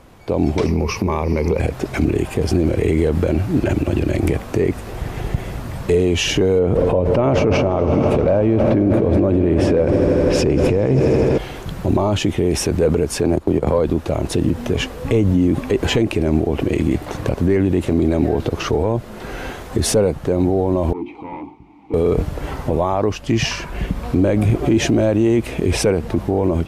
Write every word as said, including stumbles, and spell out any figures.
Hogy most már meg lehet emlékezni, mert régebben nem nagyon engedték. És a társaság, akikkel eljöttünk, az nagy része Székely, a másik része Debrecennek, ugye a Hajdú Tánc Együttes. Egy, senki nem volt még itt, tehát a Délvidéken még nem voltak soha, és szerettem volna, hogyha a várost is megismerjék, és szerettük volna, hogy